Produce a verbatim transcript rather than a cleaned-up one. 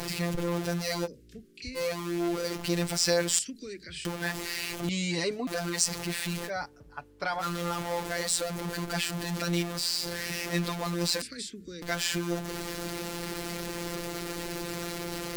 Eles querem perguntar, por que querem fazer suco de caju, né? E hay muchas veces que fica travando na boca, isso é porque o caju tem taninos. Então quando você faz suco de caju,